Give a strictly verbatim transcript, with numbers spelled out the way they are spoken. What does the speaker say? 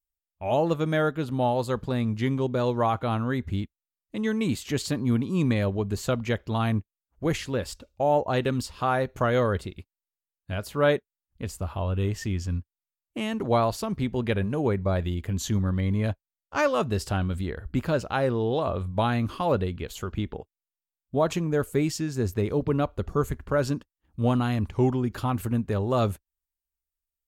All of America's malls are playing Jingle Bell Rock on repeat, and your niece just sent you an email with the subject line, "Wish list, all items high priority." That's right, it's the holiday season. And while some people get annoyed by the consumer mania, I love this time of year because I love buying holiday gifts for people. Watching their faces as they open up the perfect present, one I am totally confident they'll love,